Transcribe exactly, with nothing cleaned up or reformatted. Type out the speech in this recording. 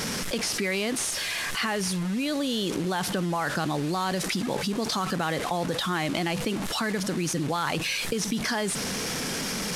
experience has really left a mark on a lot of people. People talk about it all the time. And I think part of the reason why is because